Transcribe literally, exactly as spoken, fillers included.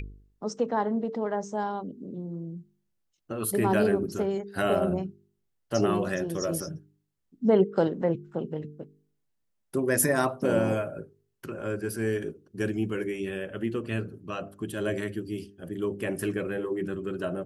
उसके कारण भी थोड़ा सा उसके दिमागी कारण रूप तो से हाँ तनाव जी है जी थोड़ा जी सा। जी बिल्कुल बिल्कुल बिल्कुल। तो वैसे आप तो अ, ट्र- जैसे गर्मी बढ़ गई है अभी तो खैर बात कुछ अलग है क्योंकि अभी लोग कैंसिल कर रहे हैं लोग इधर उधर जाना